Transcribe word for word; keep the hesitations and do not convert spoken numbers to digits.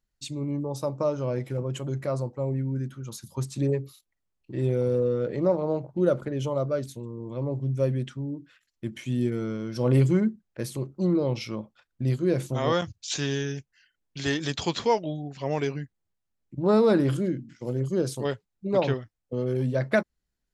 petit monument sympa, genre avec la voiture de Cars en plein Hollywood et tout, genre c'est trop stylé. Et, euh, et non, vraiment cool. Après, les gens là-bas, ils sont vraiment good vibe et tout. Et puis, euh, genre, les rues, elles sont immenses, genre. Les rues, elles font Ah genre. ouais, c'est les, les trottoirs ou vraiment les rues? Ouais, ouais, les rues. Genre, les rues, elles sont Ouais, ok, énormes. ouais. Euh, Il y a quatre